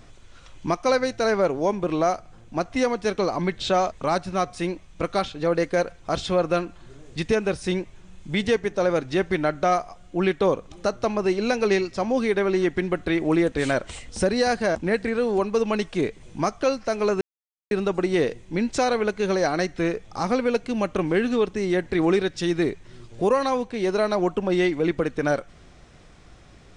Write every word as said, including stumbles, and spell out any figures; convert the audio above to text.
மக்களவைத் தலைவர் ஓம் பிர்லா, மத்திய அமைச்சர்கள் அமித்ஷா, ராஜ்நாத் சிங், பிரகாஷ் ஜவடேகர், ஹர்ஷ்வர்தன், ஜிதேந்தர் சிங், பிஜேபி தலைவர் ஜே பி நட்டா உள்ளிட்டோர் தத்தமது இல்லங்களில் சமூக இடைவெளியை பின்பற்றி ஒளியேற்றினர். சரியாக நேற்றிரவு ஒன்பது மணிக்கு மக்கள் தங்களது இருந்தபடியே மின்சார விளக்குகளை அணைத்து அகல் விளக்கு மற்றும் மெழுகுவர்த்தியை ஏற்றி ஒளிரச் செய்து கொரோனாவுக்கு எதிரான ஒற்றுமையை வெளிப்படுத்தினர்.